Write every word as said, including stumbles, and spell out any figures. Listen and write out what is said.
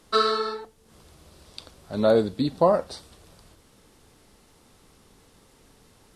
And now the B part.